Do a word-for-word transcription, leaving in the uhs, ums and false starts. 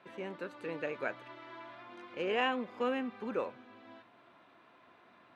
mil novecientos treinta y cuatro. Era un joven puro.